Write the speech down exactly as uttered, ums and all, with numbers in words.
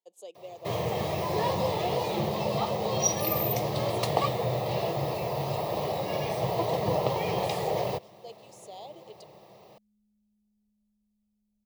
It's like there the whole time. Like you said, it